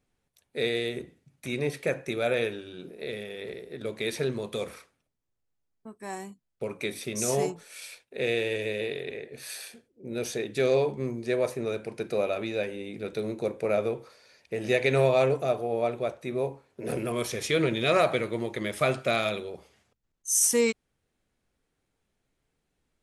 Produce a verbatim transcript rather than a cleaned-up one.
Eh, tienes que activar el, eh, lo que es el motor, Ok, porque si no, sí. eh, no sé, yo mm, llevo haciendo deporte toda la vida y lo tengo incorporado. El día que no hago, hago algo activo, no, no me obsesiono ni nada, pero como que me falta algo. Sí,